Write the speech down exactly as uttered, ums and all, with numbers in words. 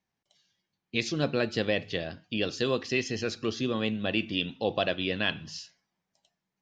És una platja verge i el seu accés és exclusivament marítim o per a vianants.